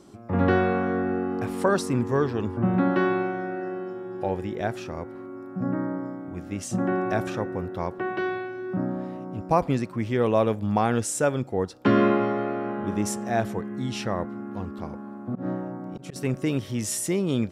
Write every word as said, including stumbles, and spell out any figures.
a first inversion of the F sharp with this F sharp on top. In pop music, we hear a lot of minor seven chords with this F or E sharp on top. Interesting thing, he's singing